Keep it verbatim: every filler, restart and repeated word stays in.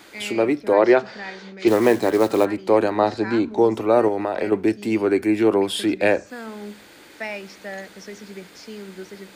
sulla vittoria. Finalmente è arrivata la vittoria martedì contro la Roma e l'obiettivo dei grigiorossi è